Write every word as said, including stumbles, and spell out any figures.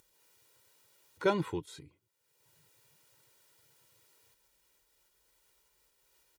Конфуций.